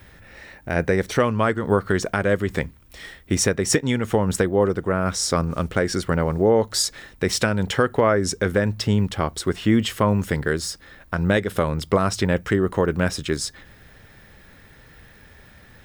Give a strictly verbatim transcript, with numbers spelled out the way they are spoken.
Uh, they have thrown migrant workers at everything. He said they sit in uniforms, they water the grass on, on places where no one walks. They stand in turquoise event team tops with huge foam fingers and megaphones blasting out pre-recorded messages.